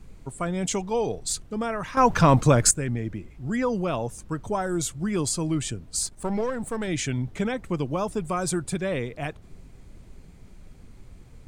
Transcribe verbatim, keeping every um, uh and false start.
for financial goals, no matter how complex they may be. Real wealth requires real solutions. For more information, connect with a wealth advisor today at